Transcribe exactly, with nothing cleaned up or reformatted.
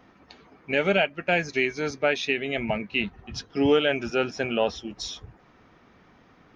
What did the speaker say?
Never advertise razors by shaving a monkey; it's cruel and results in lawsuits.